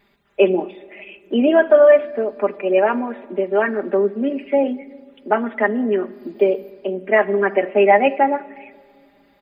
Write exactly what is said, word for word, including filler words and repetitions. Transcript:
hemos. E digo todo isto porque levamos desde o ano dos mil seis, vamos camiño de entrar nunha terceira década,